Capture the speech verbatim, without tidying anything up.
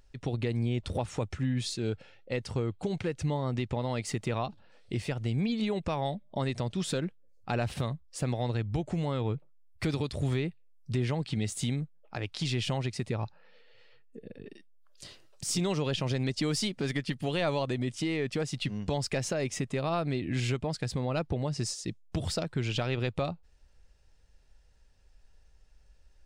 pour gagner trois fois plus, euh, être complètement indépendant, et cetera. Et faire des millions par an en étant tout seul, à la fin, ça me rendrait beaucoup moins heureux que de retrouver des gens qui m'estiment, avec qui j'échange, et cetera. Euh, sinon, j'aurais changé de métier aussi, parce que tu pourrais avoir des métiers, tu vois, si tu mmh. penses qu'à ça, et cetera. Mais je pense qu'à ce moment-là, pour moi, c'est, c'est pour ça que j'arriverai pas